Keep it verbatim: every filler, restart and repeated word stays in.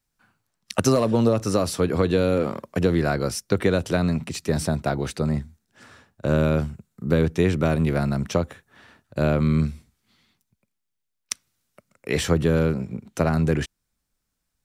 Hát az alapgondolat az az, hogy, hogy, hogy a világ az tökéletlen, kicsit ilyen Szent Ágostoni beütés, bár nyilván nem csak. És hogy talán derűs